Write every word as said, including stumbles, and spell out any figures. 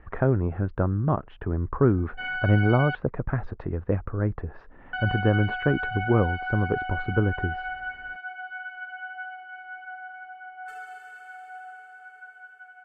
CONI has done much to improve and enlarge the capacity of the apparatus and to demonstrate to the world some of its possibilities.